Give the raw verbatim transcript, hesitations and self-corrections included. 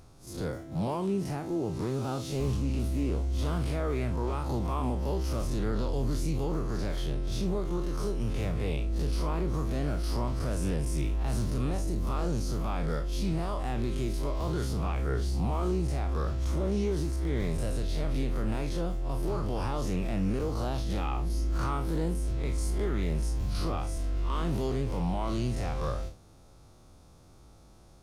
Sir, long means hacker will bring about change we can feel. John Kerry and Barack Obama both trusted her to oversee voter protection. She worked with the Clinton campaign to try to prevent a Trump presidency. As a domestic violence survivor, she now advocates for other survivors. Marlene Tapper, twenty years experience as a champion for NYCHA, affordable housing, and middle-class jobs. Confidence, experience, trust. I'm voting for Marlene Tapper.